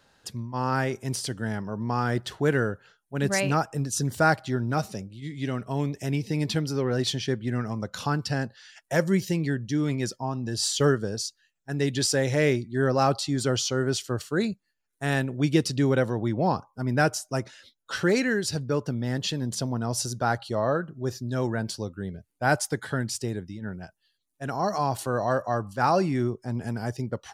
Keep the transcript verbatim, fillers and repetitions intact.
my Instagram or my Twitter when it's right. not, and it's in fact, you're nothing. You you don't own anything in terms of the relationship. You don't own the content. Everything you're doing is on this service. And they just say, hey, you're allowed to use our service for free and we get to do whatever we want. I mean, that's like creators have built a mansion in someone else's backyard with no rental agreement. That's the current state of the internet. And our offer, our, our value, and, and I think the